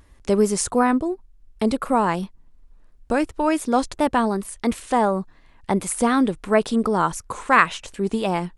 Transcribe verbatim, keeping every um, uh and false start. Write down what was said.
There was a scramble and a cry. Both boys lost their balance and fell, and the sound of breaking glass crashed through the air.